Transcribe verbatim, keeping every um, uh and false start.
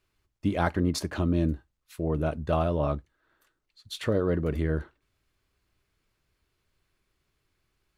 the actor needs to come in for that dialogue. So let's try it right about here.